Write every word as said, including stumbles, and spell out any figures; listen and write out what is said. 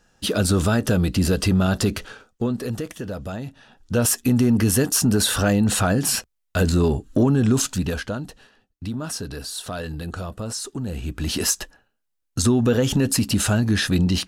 Ich also weiter mit dieser Thematik und entdeckte dabei, dass in den Gesetzen des freien Falls, also ohne Luftwiderstand, die Masse des fallenden Körpers unerheblich ist. So berechnet sich die Fallgeschwindigkeit